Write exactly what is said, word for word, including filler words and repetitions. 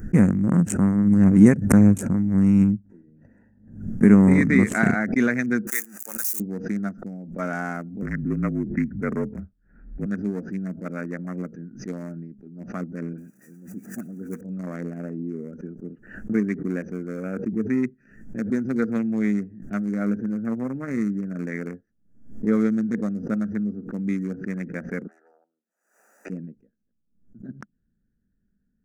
¿no? Son muy abiertas, son muy... Pero sí, sí, no sé. Aquí la gente pone sus bocinas como para, por ejemplo, una boutique de ropa. Pone su bocina para llamar la atención y pues no falta el, el mexicano que se ponga a bailar allí o hacer sus ridiculeces, ¿verdad? Así que sí, eh, pienso que son muy amigables en esa forma y bien alegres. Y obviamente cuando están haciendo sus convivios tiene que hacer, tiene que